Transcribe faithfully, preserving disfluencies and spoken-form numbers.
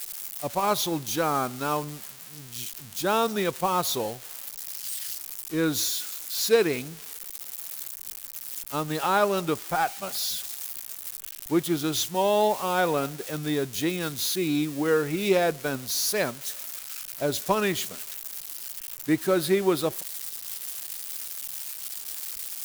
Apostle John. Now, John the Apostle is sitting on the island of Patmos, which is a small island in the Aegean Sea where he had been sent as punishment because he was a